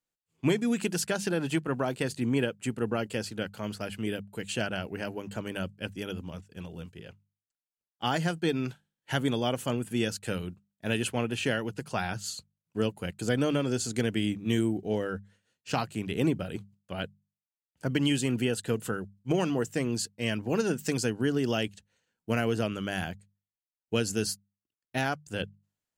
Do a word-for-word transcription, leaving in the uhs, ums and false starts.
Maybe we could discuss it at a Jupiter Broadcasting meetup, jupiterbroadcasting.com slash meetup. Quick shout out. We have one coming up at the end of the month in Olympia. I have been having a lot of fun with V S Code, and I just wanted to share it with the class real quick because I know none of this is going to be new or shocking to anybody, but I've been using V S Code for more and more things, and one of the things I really liked when I was on the Mac was this app that